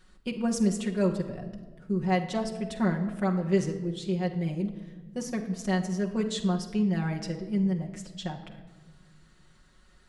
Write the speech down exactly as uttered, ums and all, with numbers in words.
It was Mister Gotobed, who had just returned from a visit which he had made, the circumstances of which must be narrated in the next chapter.